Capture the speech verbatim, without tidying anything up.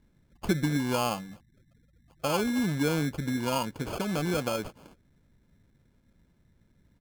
to be wrong? Are you willing to be wrong? Because so many of us